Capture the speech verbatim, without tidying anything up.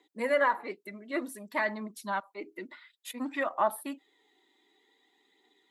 Neden affettim biliyor musun? Kendim için affettim. Çünkü affet